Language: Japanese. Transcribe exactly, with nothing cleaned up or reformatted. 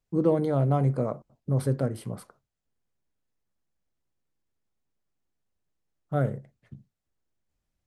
うどんには何か乗せたりしますか？はい。